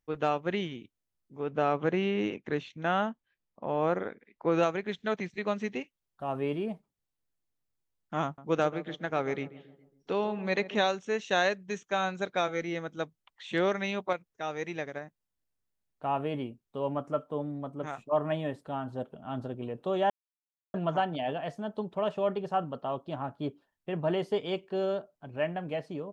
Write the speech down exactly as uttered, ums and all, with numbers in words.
गोदावरी, गोदावरी कृष्णा, और गोदावरी कृष्णा और तीसरी कौन सी थी? कावेरी। हाँ, गोदावरी कृष्णा कावेरी। तो मेरे ख्याल से शायद इसका आंसर कावेरी है, मतलब श्योर नहीं हो पर कावेरी लग रहा है। कावेरी तो मतलब तुम मतलब हाँ श्योर नहीं हो इसका आंसर आंसर के लिए, तो यार मजा हाँ। नहीं आएगा ऐसे ना। तुम थोड़ा श्योरिटी के साथ बताओ कि हाँ कि फिर भले से एक रैंडम गैस ही हो,